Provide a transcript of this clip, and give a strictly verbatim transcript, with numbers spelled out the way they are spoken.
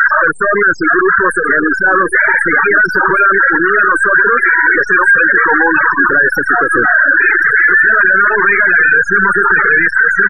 personas y grupos organizados que quieran se puedan unir a nosotros y hacer un frente común contra esta situación. Señora Leonor Vega, le agradecemos esta entrevista.